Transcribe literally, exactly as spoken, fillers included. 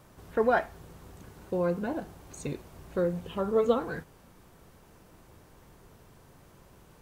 For what? For the meta suit. For Heart of Rose armor.